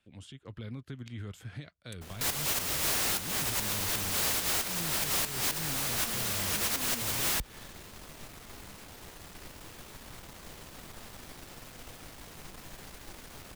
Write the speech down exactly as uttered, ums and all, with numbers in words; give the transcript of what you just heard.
musik, og blandt andet det, vi lige hørte her, øh, Vejle.